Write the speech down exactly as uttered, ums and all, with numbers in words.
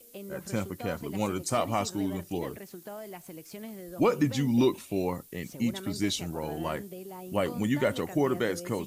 at Tampa Catholic, one of the top high schools in Florida. What did you look for in each position role? Like, like when you got your quarterbacks coach,